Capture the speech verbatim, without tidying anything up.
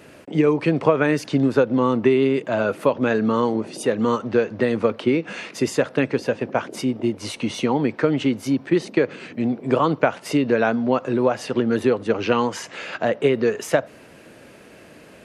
Il n'y a aucune province qui nous a demandé euh, formellement ou officiellement de, d'invoquer. C'est certain que ça fait partie des discussions, mais comme j'ai dit, puisque une grande partie de la loi sur les mesures d'urgence euh, est de s'appliquer